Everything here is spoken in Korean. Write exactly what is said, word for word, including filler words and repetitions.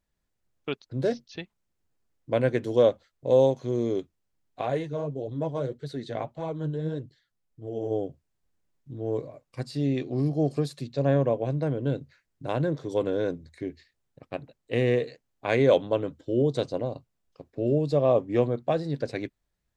근데 그렇지. 만약에 누가 어 그 아이가 뭐 엄마가 옆에서 이제 아파하면은 뭐 뭐 같이 울고 그럴 수도 있잖아요라고 한다면은 나는 그거는 그 약간 애 아이의 엄마는 보호자잖아. 그러니까 보호자가 위험에 빠지니까 자기